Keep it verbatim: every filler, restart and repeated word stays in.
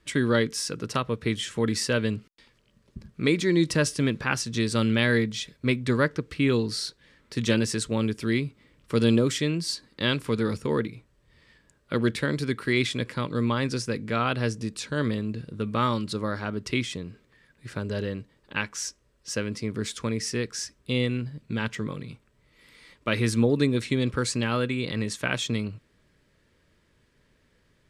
Tree writes at the top of page forty-seven, major New Testament passages on marriage make direct appeals to Genesis one to three for their notions and for their authority. A return to the creation account reminds us that God has determined the bounds of our habitation. We find that in Acts seventeen, verse twenty-six, in matrimony. By his molding of human personality and his fashioning